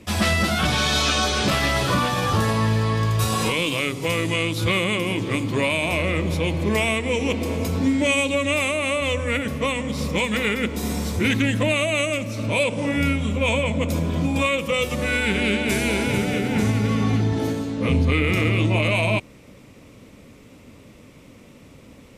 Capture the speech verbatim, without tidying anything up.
Well, I find myself in tribes of travel. Mother Mary comes to me, speaking words of wisdom, let it be. Until my